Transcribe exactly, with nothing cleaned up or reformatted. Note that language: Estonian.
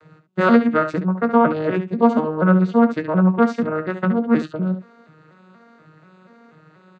Pealegi peaksid Makedoonia eriti Kosovo võrreldes Rootsiga olema klassimehed ja kehvemad võistkonnad.